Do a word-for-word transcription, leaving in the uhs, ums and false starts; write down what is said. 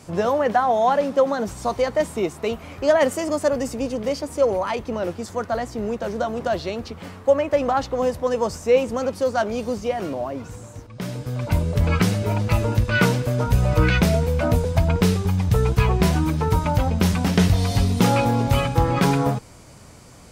Não, é da hora, então, mano, só tem até sexta, hein? E galera, se vocês gostaram desse vídeo, deixa seu like, mano, que isso fortalece muito, ajuda muito a gente. Comenta aí embaixo que eu vou responder vocês, manda pros seus amigos e é nóis!